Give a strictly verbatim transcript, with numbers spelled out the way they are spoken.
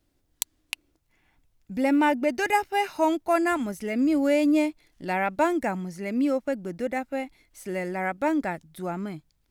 Blemagbedoɖaƒe xɔ ŋkɔ na moslemiwoe nye Larabanga Moslemiwo ƒe gbedoɖaƒe si le Larabanga dua me.